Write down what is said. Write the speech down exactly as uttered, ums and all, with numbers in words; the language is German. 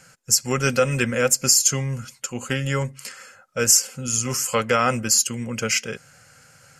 Es wurde dann dem Erzbistum Trujillo als Suffraganbistum unterstellt.